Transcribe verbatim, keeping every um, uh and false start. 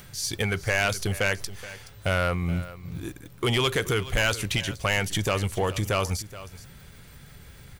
in the past. In fact, um, when you look at the past strategic plans, two thousand four, two thousand